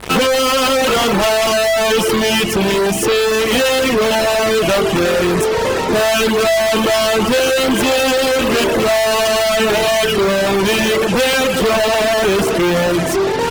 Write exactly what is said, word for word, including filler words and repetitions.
God on high, sweet singing o'er the plains, and the mountains in the cry, echoing their joyous strains.